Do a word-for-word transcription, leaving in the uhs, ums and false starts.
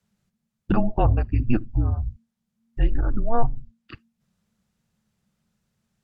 Không còn là cái việc, ờ, đấy nữa, đúng không?